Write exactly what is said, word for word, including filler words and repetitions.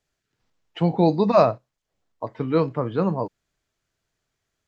Çok oldu da hatırlıyorum tabii canım.